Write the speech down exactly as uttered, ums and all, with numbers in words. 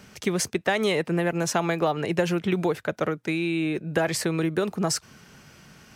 Таки воспитание — это, наверное, самое главное. И даже вот любовь, которую ты даришь своему ребенку, нас